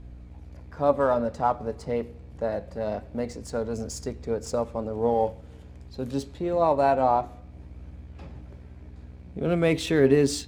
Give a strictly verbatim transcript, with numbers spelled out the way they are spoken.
cover on the top of the tape that uh, makes it so it doesn't stick to itself on the roll. So just peel all that off. You want to make sure it is